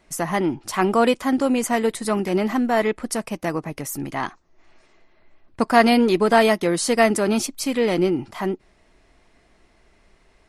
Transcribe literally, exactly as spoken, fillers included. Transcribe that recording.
그래서 한 장거리 탄도미사일로 추정되는 한 발을 포착했다고 밝혔습니다. 북한은 이보다 약 열 시간 전인 십칠 일에는 단